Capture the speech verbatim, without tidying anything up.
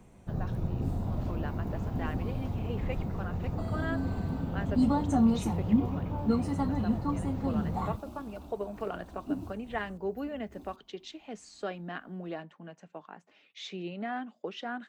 وقتی کنترلم از دستم در میره اینه که هی فکر میکنم فکر میکنم 이번 정류장은 농수산물 유통센터입니다. اتفاق میگم خب اون فلان اتفاق میکنی رنگ و بوی اون اتفاق چه چه حسای معمولا تو اون اتفاق هست؟ شیرینن، خوشن،